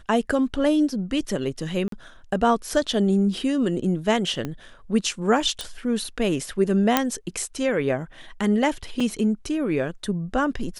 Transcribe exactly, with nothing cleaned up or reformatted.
I complained bitterly to him about such an inhuman invention which rushed through space with a man's exterior and left his interior to bump its